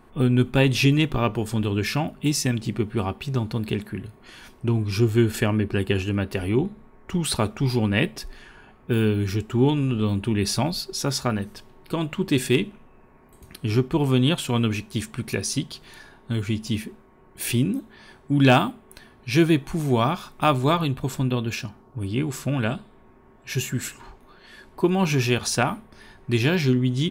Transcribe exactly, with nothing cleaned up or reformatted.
euh, ne pas être gêné par la profondeur de champ et c'est un petit peu plus rapide en temps de calcul. Donc je veux faire mes plaquages de matériaux, tout sera toujours net, euh, je tourne dans tous les sens, ça sera net. Quand tout est fait, je peux revenir sur un objectif plus classique, un objectif fine, où là, je vais pouvoir avoir une profondeur de champ. Vous voyez, au fond, là, je suis flou. Comment je gère ça? Déjà, je lui dis